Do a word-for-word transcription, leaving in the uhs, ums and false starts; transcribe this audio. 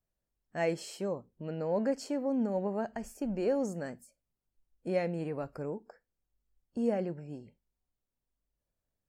А еще много чего нового о себе узнать. И о мире вокруг, и о любви.